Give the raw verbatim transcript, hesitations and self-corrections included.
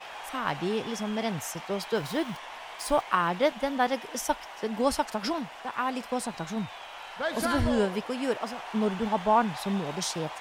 ferdig liksom renset og støvsugd, så er det den der sakte, gå-sakte-aksjon. Det er litt gå-sakte-aksjon. Og så behøver vi ikke å gjøre, altså når du har barn, så må det skje